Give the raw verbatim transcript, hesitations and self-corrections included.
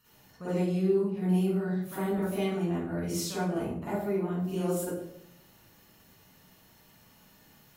Whether you, your neighbor, friend, or family member is struggling, everyone feels the